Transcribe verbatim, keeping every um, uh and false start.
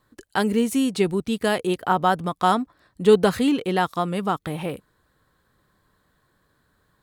انگریزی جبوتی کا ایک آباد مقام جو دخیل علاقہ میں واقع ہے ۔